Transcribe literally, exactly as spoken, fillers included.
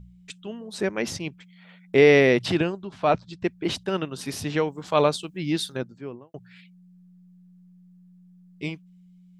costumam ser mais simples. É, tirando o fato de ter pestana, não sei se você já ouviu falar sobre isso, né, do violão.